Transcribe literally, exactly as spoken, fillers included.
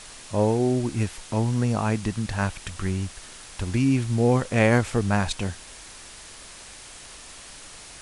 Oh, if only I didn't have to breathe, to leave more air for Master.